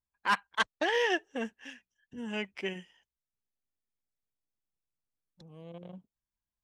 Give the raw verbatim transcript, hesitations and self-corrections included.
Ok. Mm,